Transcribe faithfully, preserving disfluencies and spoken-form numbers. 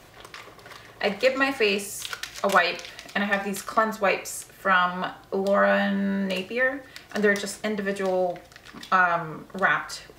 I give my face a wipe, and I have these cleanse wipes from Lauren Napier, and they're just individual um, wrapped